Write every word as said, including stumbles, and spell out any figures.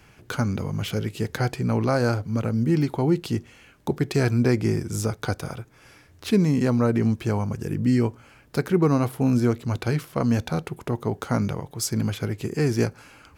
ukanda wa Mashariki ya Kati na Ulaya mara mbili kwa wiki kupitia ndege za Qatar. Chini ya mradi mpya wa majaribio, takriban wanafunzi wa kimataifa mia tatu kutoka ukanda wa Kusini Mashariki Asia